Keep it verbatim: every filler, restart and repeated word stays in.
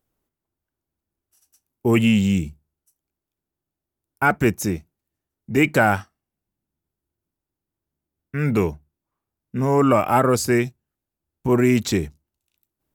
oyiyi, apịtị dịka ndụ n'ụlọ arụsị pụrụ iche.